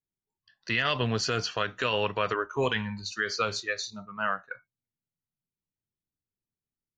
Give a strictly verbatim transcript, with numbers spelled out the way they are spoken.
The album was certified gold by the Recording Industry Association of America.